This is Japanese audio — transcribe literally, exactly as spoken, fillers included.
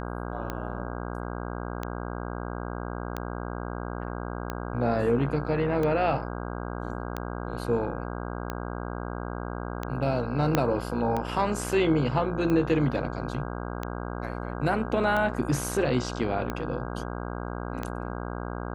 だ寄りかかりながら、そうだ、なんだろう、その半睡眠半分寝てるみたいな感じ、はいはい、なんとなくうっすら意識はあるけど、